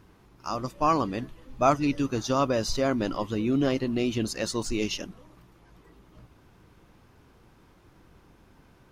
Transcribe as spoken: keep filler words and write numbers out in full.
Out of Parliament, Barclay took a job as chairman of the United Nations Association.